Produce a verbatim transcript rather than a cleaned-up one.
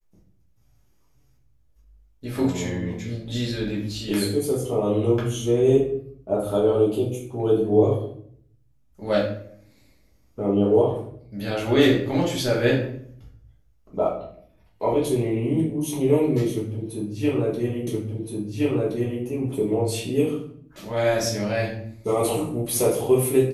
Il faut que tu, tu me dises des petits. Est-ce euh, que ça sera un objet à travers lequel tu pourrais te voir? Ouais, Un miroir? bien joué. Comment tu savais? Bah, en fait, je n'ai ni bouche ni langue, mais je peux te dire la vérité, je peux te dire la vérité ou te mentir. Ouais, c'est vrai. C'est un truc où ça te reflète